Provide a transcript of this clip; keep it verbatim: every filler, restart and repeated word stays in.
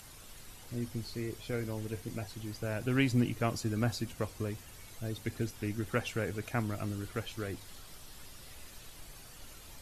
You can see it showing all the different messages there. The reason that you can't see the message properly uh, is because the refresh rate of the camera and the refresh rate